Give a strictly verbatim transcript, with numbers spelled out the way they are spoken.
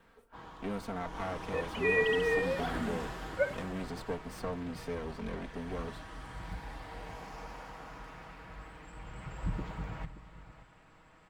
You know, it's on our podcast, we have to be sitting behind that, and we was expecting so many sales and everything else.